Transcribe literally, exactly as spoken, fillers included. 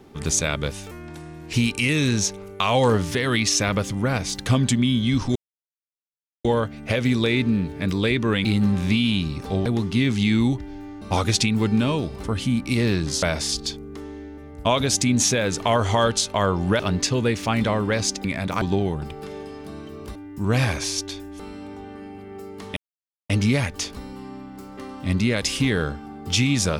of the Sabbath. He is our very Sabbath rest. Come to me, you who are heavy laden and laboring in thee, oh, I will give you. Augustine would know, for he is rest. Augustine says, our hearts are rest until they find our resting and our Lord. Rest. And yet, and yet here, Jesus